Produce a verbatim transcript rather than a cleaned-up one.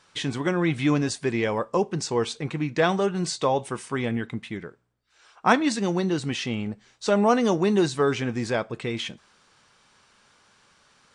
applications we're going to review in this video are open source and can be downloaded and installed for free on your computer. I'm using a Windows machine, so I'm running a Windows version of these applications.